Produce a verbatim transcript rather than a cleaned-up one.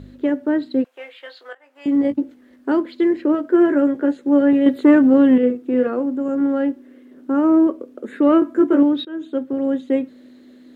Nepasiekia smargiai, aukštin šoka rankas loja, cebulį raudonuoj, šoka prūsas su prūsiai.